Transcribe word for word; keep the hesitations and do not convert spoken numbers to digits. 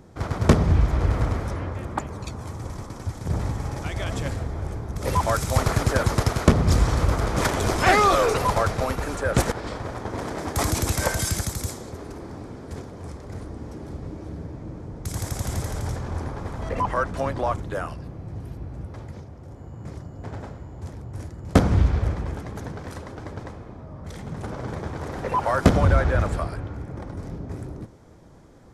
I gotcha. Hardpoint contested. Hardpoint contested. Hardpoint locked down. Hardpoint identified.